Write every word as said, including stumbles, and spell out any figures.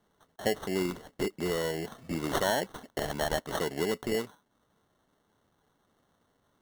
hopefully it will be resolved and that episode will appear.